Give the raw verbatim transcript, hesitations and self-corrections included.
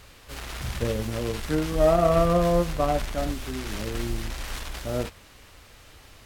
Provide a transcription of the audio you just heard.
Say no to love, I've come too late.